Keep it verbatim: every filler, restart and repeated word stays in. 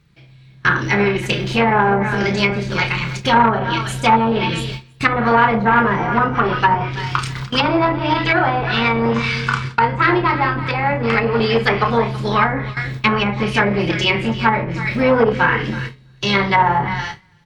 Um, everyone was taken care of. Some of the dancers were like, I have to go, I can't stay. And it was kind of a lot of drama at one point, but we ended up getting through it, and by the time we got downstairs, we were able to use like the whole floor, and we actually started doing the dancing part. It was really fun. And uh,